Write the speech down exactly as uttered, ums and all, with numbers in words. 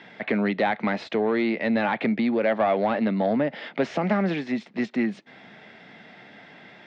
I can redact my story, and then I can be whatever I want in the moment. But sometimes there's these, this, these